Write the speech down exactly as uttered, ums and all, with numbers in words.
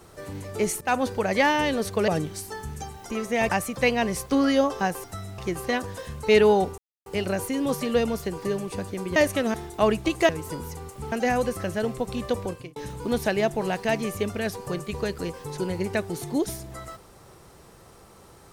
Estamos por allá en los colegios, así tengan estudio, así, quien sea, pero el racismo sí lo hemos sentido mucho aquí en Villavicencio. Es que nos, ahorita han dejado descansar un poquito porque uno salía por la calle y siempre era su cuentico de su negrita cuscús.